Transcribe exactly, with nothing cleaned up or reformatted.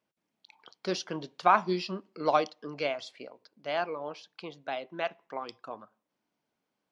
Tusken de twa huzen leit in gersfjild, dêrlâns kinst by it merkplein komme.